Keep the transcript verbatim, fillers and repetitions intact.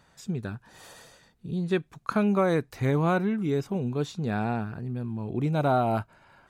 했습니다. 이제 북한과의 대화를 위해서 온 것이냐, 아니면 뭐 우리나라